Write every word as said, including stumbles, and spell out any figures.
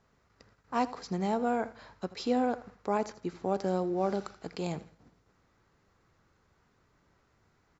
I could never appear bright before the world again.